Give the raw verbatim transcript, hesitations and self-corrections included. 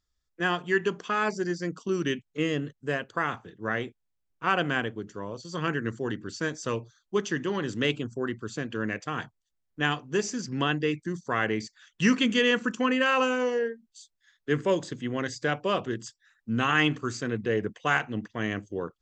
Now, your deposit is included in that profit, right? Automatic withdrawals is one hundred forty percent. So what you're doing is making forty percent during that time. Now, this is Monday through Fridays. You can get in for twenty dollars. Then, folks, if you want to step up, it's nine percent a day, the platinum plan for